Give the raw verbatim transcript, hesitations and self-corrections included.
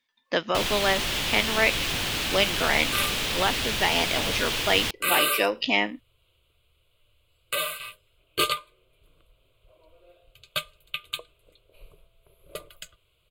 The vocalist Henrik Lindgren left the band and was replaced by Joakim